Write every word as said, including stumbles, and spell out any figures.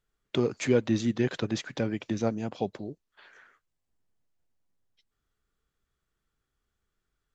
Toi, tu as des idées que tu as discuté avec des amis à propos.